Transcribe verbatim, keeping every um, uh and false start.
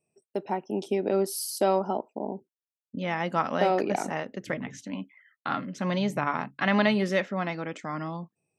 the packing cube. It was so helpful. Yeah, I got like so, yeah. a set. It's right next to me. Um, so I'm gonna use that, and I'm gonna use it for when I go to Toronto